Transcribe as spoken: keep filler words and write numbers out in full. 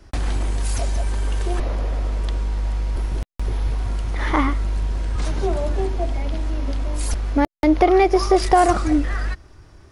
Mijn internet is te storm.